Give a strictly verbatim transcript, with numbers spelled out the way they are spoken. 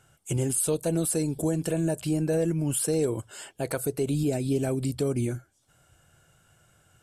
En el sótano se encuentran la tienda del museo, la cafetería y el auditorio.